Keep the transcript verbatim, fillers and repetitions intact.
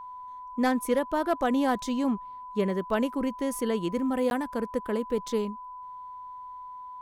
நான் சிறப்பாக பணியாற்றியும் எனது பணி குறித்து சில எதிர்மறையான கருத்துக்களைப் பெற்றேன்.